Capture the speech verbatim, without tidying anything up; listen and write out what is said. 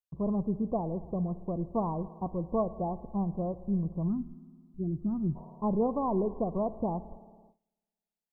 Plataformas digitales como Spotify, Apple Podcast, Anchor y mucho más. Ya lo saben. Arroba Alexa Broadcast.